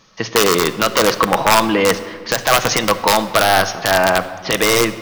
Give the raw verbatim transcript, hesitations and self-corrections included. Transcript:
este, no te ves como homeless, o sea, estabas haciendo compras, o sea, se ve